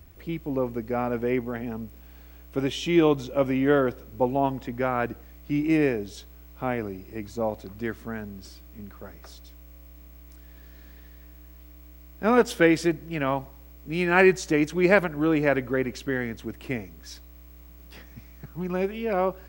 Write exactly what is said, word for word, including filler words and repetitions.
people of the God of Abraham. For the shields of the earth belong to God. He is highly exalted, dear friends in Christ. Now let's face it, you know, in the United States, we haven't really had a great experience with kings. I mean, you know,